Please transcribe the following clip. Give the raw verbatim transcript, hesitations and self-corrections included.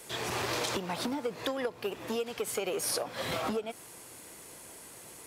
Imagínate tú lo que tiene que ser eso. Y en